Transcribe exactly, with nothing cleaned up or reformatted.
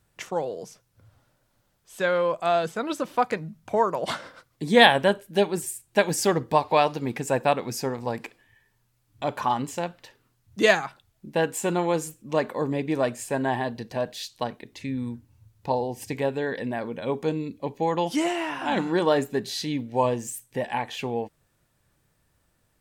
trolls. So uh, send us a fucking portal. Yeah, that that was that was sort of buck wild to me because I thought it was sort of like a concept. Yeah. That Senna was like, or maybe like Senna had to touch like two poles together and that would open a portal. Yeah. I realized that she was the actual